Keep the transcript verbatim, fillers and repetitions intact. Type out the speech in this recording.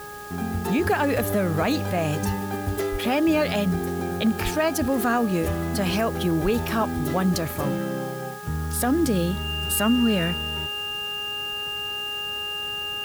You got out of the right bed. Premier Inn. Incredible value to help you wake up wonderful. Someday, somewhere,